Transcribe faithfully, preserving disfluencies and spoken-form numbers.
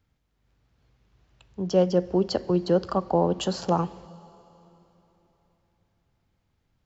дядя путя уйдет какого числа